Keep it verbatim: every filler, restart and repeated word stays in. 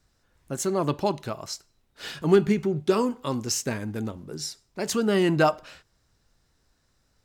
That's another podcast. And when people don't understand the numbers, that's when they end up